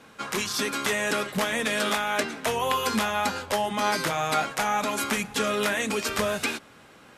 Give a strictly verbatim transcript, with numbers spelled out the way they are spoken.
We should get acquainted like, oh my, oh my God, I don't speak your language, but